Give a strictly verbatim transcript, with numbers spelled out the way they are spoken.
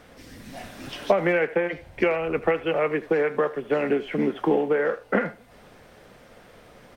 I mean, I think uh, the president obviously had representatives from the school there.